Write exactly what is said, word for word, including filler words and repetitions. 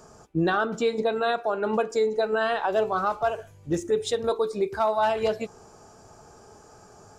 नाम चेंज करना है, फोन नंबर चेंज करना है, अगर वहां पर डिस्क्रिप्शन में कुछ लिखा हुआ है या